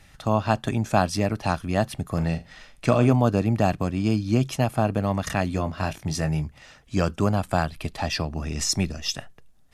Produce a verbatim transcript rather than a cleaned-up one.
تا حتی این فرضیه رو تقویت میکنه که آیا ما داریم درباره یک نفر به نام خیام حرف میزنیم یا دو نفر که تشابه اسمی داشتند.